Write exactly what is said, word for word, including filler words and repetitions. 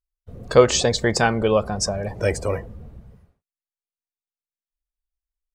Coach, thanks for your time. Good luck on Saturday. Thanks, Tony.